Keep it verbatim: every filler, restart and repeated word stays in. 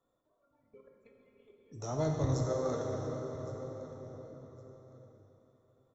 Давай поразговариваем.